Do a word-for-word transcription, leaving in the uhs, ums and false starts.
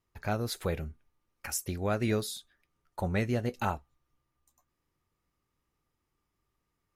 destacados fueron "Castigo a Dios", "Comedia de Av.